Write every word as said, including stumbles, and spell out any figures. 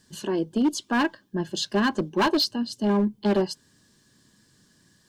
In frijetiidspark mei ferskate boarterstellen en restaurants.